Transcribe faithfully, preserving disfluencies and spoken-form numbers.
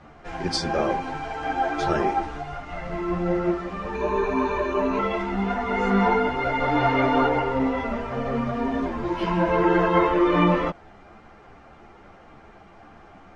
It's about playing.